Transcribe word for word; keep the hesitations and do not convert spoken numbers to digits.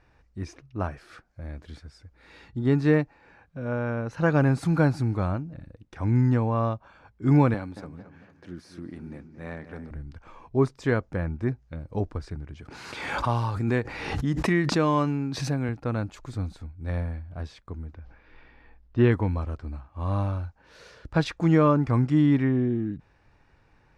is life 예, 들으셨어요. 이게 이제 어, 살아가는 순간순간 격려와 응원의 함성을 들을 수 있는 네, 그런 노래입니다. 오스트리아 밴드 네, 오퍼스의 노래죠. 아 근데 이틀 전 세상을 떠난 축구 선수 네 아실 겁니다. 디에고 마라도나. 아 팔십구 년 경기를